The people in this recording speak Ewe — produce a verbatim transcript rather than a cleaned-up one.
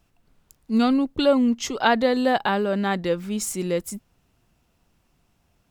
Nyɔnu kple ŋutsu aɖe lé alɔ na ɖevi si le tsi…